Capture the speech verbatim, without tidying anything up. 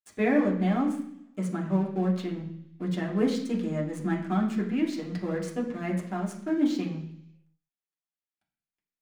Sparrow of nails is my whole fortune, which I wish to give as my contribution towards the bride's house furnishing.